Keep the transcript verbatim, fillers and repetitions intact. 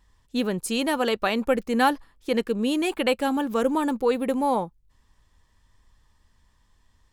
இவன் சீன வலை பயன்படுத்தினால் எனக்கு மீனே கிடைக்காமல் வருமானம் போய்விடுமோ?